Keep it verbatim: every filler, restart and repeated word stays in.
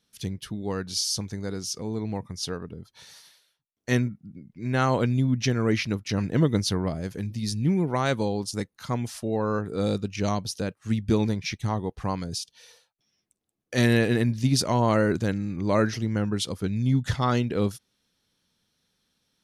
towards something that is a little more conservative. And now a new generation of German immigrants arrive, and these new arrivals, they come for uh, the jobs that rebuilding Chicago promised. And, and these are then largely members of a new kind of